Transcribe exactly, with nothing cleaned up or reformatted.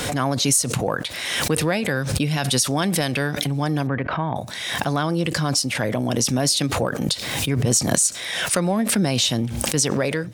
technology support. With Rater, you have just one vendor and one number to call, allowing you to concentrate on what is most important, your business. For more information, visit rater